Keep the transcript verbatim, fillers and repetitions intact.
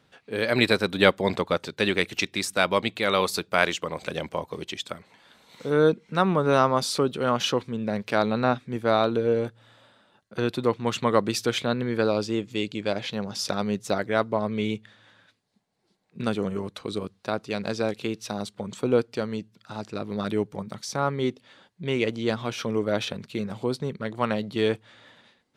Említetted ugye a pontokat, tegyük egy kicsit tisztába, mi kell ahhoz, hogy Párizsban ott legyen Palkovics István? Ö, nem mondanám azt, hogy olyan sok minden kellene, mivel ö, ö, tudok most magabiztos lenni, mivel az év végi versenyem az számít Zágrábban, ami nagyon jót hozott. Tehát ilyen ezerkétszáz pont fölötti, amit általában már jó pontnak számít. Még egy ilyen hasonló versenyt kéne hozni, meg van egy